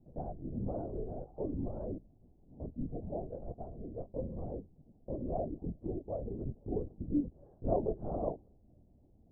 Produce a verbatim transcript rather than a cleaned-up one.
การมาเวลาต้นไม้บางทีผมมองแต่หน้าต่างนี่กับต้นไม้ต้นไม้ที่ปลูกไว้ในสวนที่เราไปเท้า